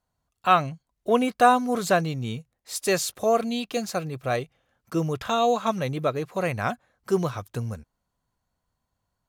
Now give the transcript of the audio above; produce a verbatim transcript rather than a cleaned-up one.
आं Anita मुरजानीनि stage four नि केन्सारनिफ्राय गोमोथाव हामनायनि बागै फरायना गोमोहाबदोंमोन।